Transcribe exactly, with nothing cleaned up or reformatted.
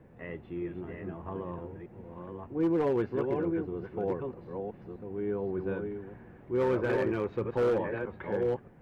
Edgy, you know, hello. We would always look at it because it was four of us, so we always had, we always had, you know, support.